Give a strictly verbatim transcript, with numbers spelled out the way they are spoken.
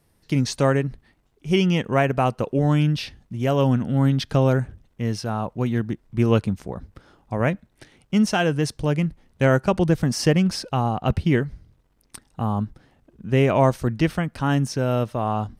Getting started, hitting it right about the orange, the yellow and orange color is uh, what you'll be, be looking for. All right. Inside of this plugin, there are a couple different settings uh, up here. Um, they are for different kinds of uh,